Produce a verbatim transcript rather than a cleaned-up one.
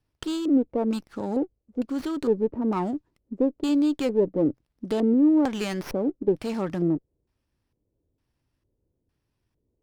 कि मिकामीखौ जिगुजौ द'जिथामआव जेकेनि गेजेरजों द निउ अरलियन्सआव दैथायहरदोंमोन।